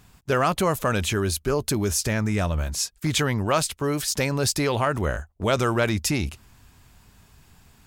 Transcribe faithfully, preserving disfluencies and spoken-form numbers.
Their outdoor furniture is built to withstand the elements, featuring rust-proof stainless steel hardware, weather-ready teak,